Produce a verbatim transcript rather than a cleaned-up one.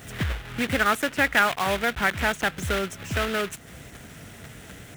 You can also check out all of our podcast episodes, show notes,